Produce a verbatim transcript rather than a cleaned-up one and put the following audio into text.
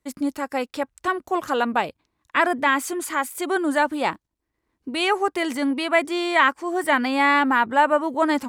सार्भिसनि थाखाय खेबथाम कल खालामबाय आरो दासिम सासेबो नुजाफैया। बे ह'टेलजों बेबायदि आखु होजानाया माब्लाबाबो गनायथाव नङा!